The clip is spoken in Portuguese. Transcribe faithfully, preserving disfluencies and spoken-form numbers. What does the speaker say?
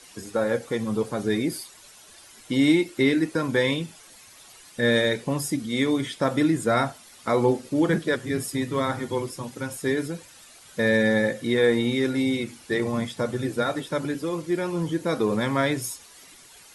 da época, ele mandou fazer isso. E ele também é, conseguiu estabilizar a loucura que havia sido a Revolução Francesa. É, e aí ele deu uma estabilizada, estabilizou virando um ditador, né? Mas